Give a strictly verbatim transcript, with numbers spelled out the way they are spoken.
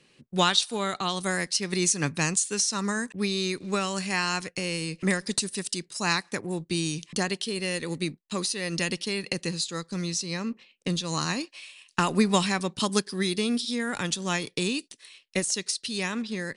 Watch for all of our activities and events this summer. We will have a America two fifty plaque that will be dedicated, it will be posted and dedicated at the Historical Museum in July. Uh, we will have a public reading here on July eighth at six p m here